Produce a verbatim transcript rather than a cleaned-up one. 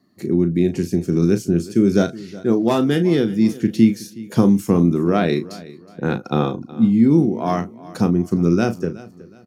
it would be interesting for the listeners too, is that, you know, while many of these critiques come from the right, uh, um, you are coming from the left.